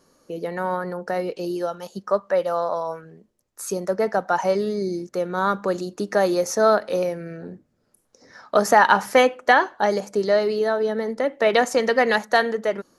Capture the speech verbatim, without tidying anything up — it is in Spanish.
Yo no, nunca he, he ido a México, pero mm, siento que capaz el tema política y eso, em, o sea, afecta al estilo de vida, obviamente, pero siento que no es tan determinante